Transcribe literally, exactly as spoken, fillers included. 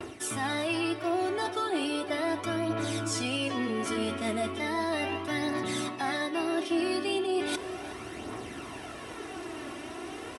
最高の恋だと信じてなかったあの日々に